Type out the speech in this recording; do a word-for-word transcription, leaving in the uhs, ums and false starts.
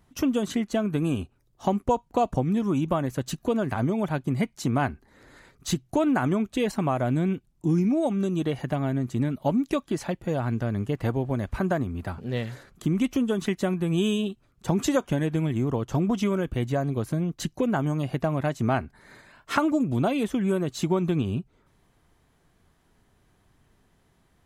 춘 전 실장 등이 헌법과 법률을 위반해서 직권을 남용을 하긴 했지만 직권남용죄에서 말하는 의무 없는 일에 해당하는지는 엄격히 살펴야 한다는 게 대법원의 판단입니다. 네. 김기춘 전 실장 등이 정치적 견해 등을 이유로 정부 지원을 배제하는 것은 직권남용에 해당을 하지만 한국문화예술위원회 직원 등이